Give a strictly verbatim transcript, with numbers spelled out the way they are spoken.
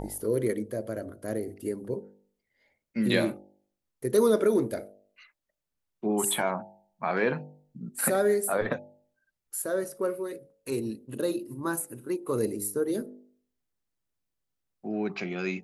historia ahorita para matar el tiempo. Y Ya. te tengo una pregunta. S- Pucha. A ver. A ¿Sabes, ver. sabes cuál fue el rey más rico de la historia? Pucha, yo di.